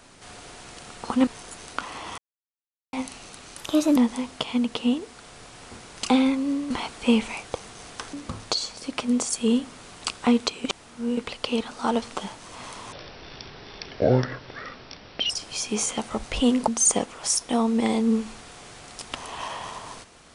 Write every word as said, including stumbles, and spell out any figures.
Here's another candy cane, and my favorite. As you can see, I do replicate a lot of the ornaments. So you see several pink, several snowmen.